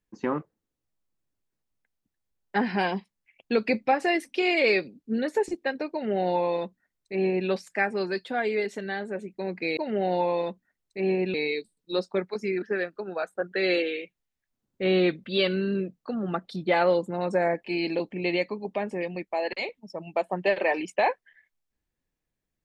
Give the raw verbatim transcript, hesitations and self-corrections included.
Atención. Ajá. Lo que pasa es que no es así tanto como, eh, los casos. De hecho, hay escenas así como que como, eh, le los cuerpos sí se ven como bastante, eh, bien como maquillados, ¿no? O sea, que la utilería que ocupan se ve muy padre, o sea, bastante realista.